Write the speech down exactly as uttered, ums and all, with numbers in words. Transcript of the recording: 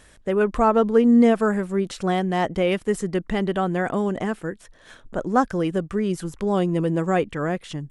They would probably never have reached land that day if this had depended on their own efforts, but luckily the breeze was blowing them in the right direction.